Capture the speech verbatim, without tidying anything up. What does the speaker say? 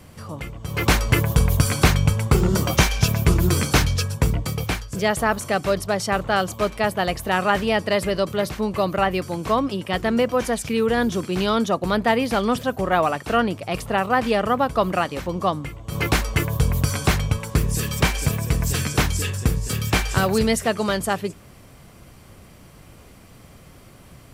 Ja saps que pots baixar-te els podcasts de l'Extraràdio a w w w punt com radio punt com i que també pots escriure'ns opinions o comentaris al nostre correu electrònic extraradio arroba comradio punt com. Avui més que començar a ficar